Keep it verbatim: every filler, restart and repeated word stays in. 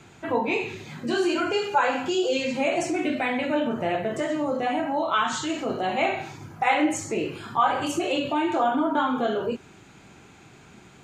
होगी। जो zero to five की एज है इसमें डिपेंडेबल होता है, बच्चा जो होता है वो आश्रित होता है पेरेंट्स पे। और इसमें एक पॉइंट और नोट डाउन कर लोगे,